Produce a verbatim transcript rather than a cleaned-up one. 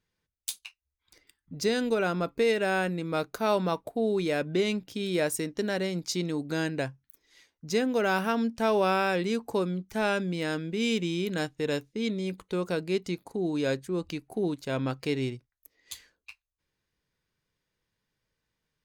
Jengo la Mapera ni makao makuu ya benki ya Centenary nchini Uganda. Jengo la Ham Tower liko mita mia mbili na thelathini kutoka geti kuu ya chuo kikuu cha Makerere.